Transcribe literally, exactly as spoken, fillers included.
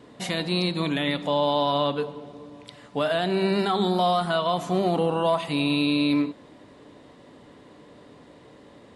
شديد العقاب وأن الله غفور رحيم